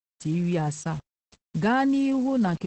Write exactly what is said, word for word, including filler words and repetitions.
iri asaa gaa n'ihu na